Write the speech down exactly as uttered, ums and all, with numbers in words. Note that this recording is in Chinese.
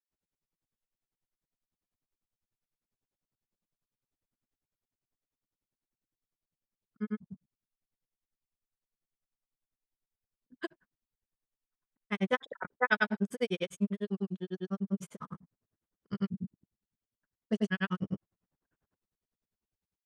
嗯。哎，家长让自己也心知肚明那么想。嗯。会想让